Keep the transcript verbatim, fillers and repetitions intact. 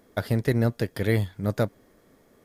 La gente no te cree, no te